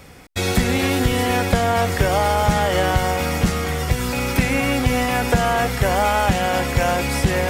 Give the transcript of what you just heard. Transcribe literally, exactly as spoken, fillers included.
Ты не такая, ты не такая, как все.